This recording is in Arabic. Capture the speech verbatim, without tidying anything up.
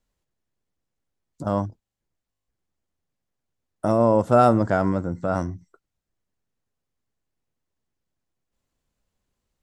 اه اه فاهمك عامة، فاهم.